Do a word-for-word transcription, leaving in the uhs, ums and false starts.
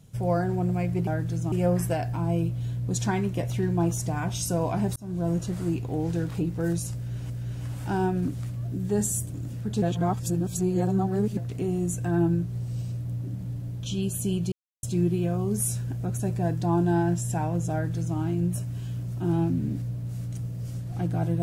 for in one of my videos that I was trying to get through my stash. So I have some relatively older papers. Um, this particular box is um, G C D Studios. It looks like a Donna Salazar Designs. Um, I got it